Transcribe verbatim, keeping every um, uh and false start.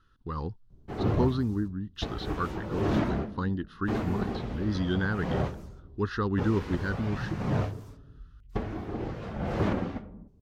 Well, supposing we reach this Arctic Ocean and find it free from ice and easy to navigate, what shall we do if we had no ship?